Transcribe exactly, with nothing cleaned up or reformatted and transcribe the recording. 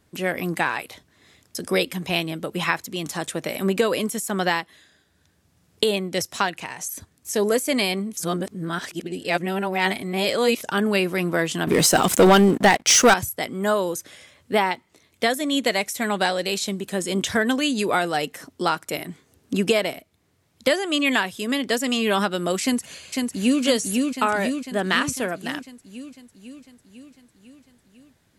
and guide. It's a great companion, but we have to be in touch with it. And we go into some of that in this podcast. So listen in. You have no one around it, and at least unwavering version of yourself, the one that trusts, that knows, that doesn't need that external validation because internally you are like locked in. You get it. It doesn't mean you're not human. It doesn't mean you don't have emotions. You just you are the master of them.